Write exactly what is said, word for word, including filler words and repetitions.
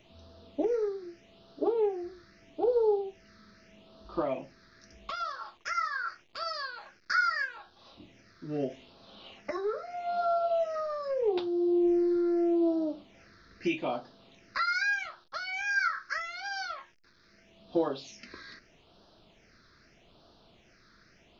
Crow. Wolf. Peacock. Horse.